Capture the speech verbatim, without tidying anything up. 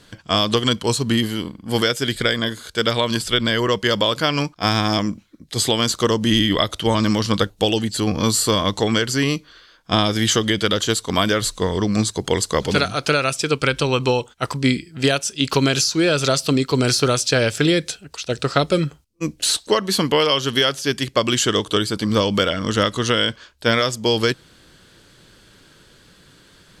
A Dognet pôsobí vo viacerých krajinách, teda hlavne Strednej Európy a Balkánu a to Slovensko robí aktuálne možno tak polovicu z konverzií. A zvyšok je teda Česko, Maďarsko, Rumunsko, Poľsko a podobne. Teda, a teda rastie to preto, lebo akoby viac e-commerceuje a s rastom e-commerce rastie aj affiliate? Akože tak to chápem? Skôr by som povedal, že viac je tých publisherov, ktorí sa tým zaoberajú. Že akože ten rast bol väčší.